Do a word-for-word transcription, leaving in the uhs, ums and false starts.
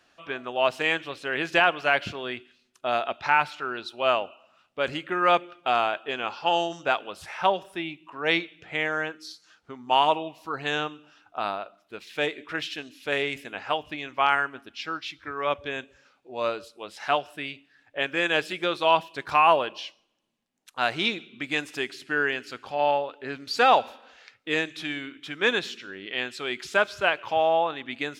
in the Los Angeles area. His dad was actually uh, a pastor as well. But he grew up uh, in a home that was healthy, great parents who modeled for him uh, the faith, Christian faith in a healthy environment. The church he grew up in was, was healthy. And then as he goes off to college, uh, he begins to experience a call himself into to ministry. And so he accepts that call and he begins